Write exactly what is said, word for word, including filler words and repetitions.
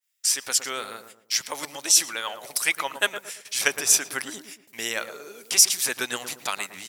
C'est parce que, euh, je ne vais pas vous demander si vous l'avez rencontré quand même, je vais être assez poli, mais euh, qu'est-ce qui vous a donné envie de parler de lui ?